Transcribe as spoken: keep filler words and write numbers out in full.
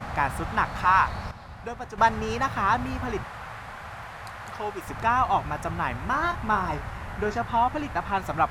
การสุดหนักค่ะโดยปัจจุบันนี้นะคะมีผลิตโควิด สิบเก้า ออกมาจำหน่ายมากมายโดยเฉพาะผลิตภัณฑ์สำหรับ